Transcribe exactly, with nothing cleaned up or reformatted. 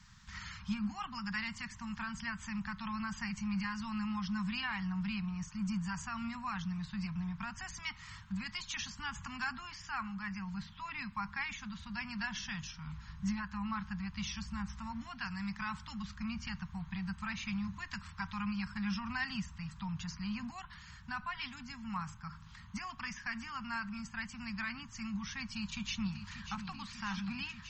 Егор, благодаря текстовым трансляциям которого на сайте «Медиазоны» можно в реальном времени следить за самыми важными судебными процессами, в две тысячи шестнадцатом году и сам угодил в историю, пока еще до суда не дошедшую. девятого марта две тысячи шестнадцатого года на микроавтобус Комитета по предотвращению пыток, в котором ехали журналисты, и в том числе Егор, напали люди в масках. Дело происходило на административной границе Ингушетии и Чечни. Автобус сожгли,